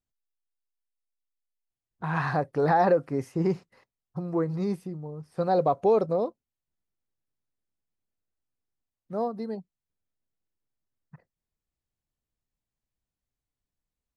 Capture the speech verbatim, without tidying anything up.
Ah, claro que sí. Son buenísimos. Son al vapor, ¿no? No, dime.